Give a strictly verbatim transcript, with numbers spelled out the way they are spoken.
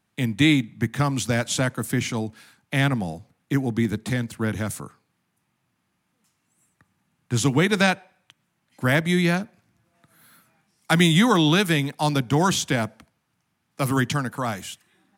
indeed becomes that sacrificial animal, it will be the tenth red heifer. Does the weight of that grab you yet? I mean, you are living on the doorstep of the return of Christ.